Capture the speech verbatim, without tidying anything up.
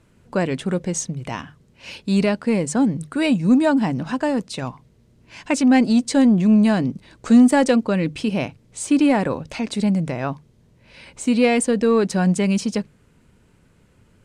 과를 졸업했습니다. 이라크에선 꽤 유명한 화가였죠. 하지만 이천육 년 군사정권을 피해 시리아로 탈출했는데요. 시리아에서도 전쟁이 시작